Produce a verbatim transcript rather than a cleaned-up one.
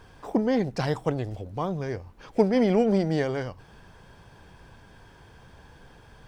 คุณไม่เห็นใจคนอย่างผมบ้างเลยเหรอคุณไม่มีลูกมีเมียเลยเหรอ